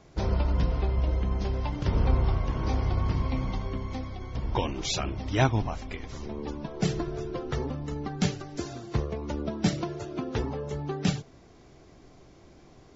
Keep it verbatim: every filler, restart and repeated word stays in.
Con Santiago Vázquez.